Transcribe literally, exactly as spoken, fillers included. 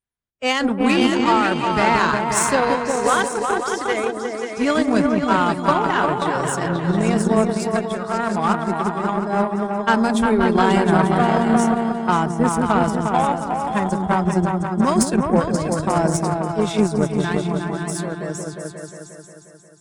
And we are back. So lots of folks today dealing with uh, phone outages, and you may as well just cut your arm off because we all know how much we rely on our phones. Uh, this caused all kinds of problems, and most importantly, caused issues with nine one one service.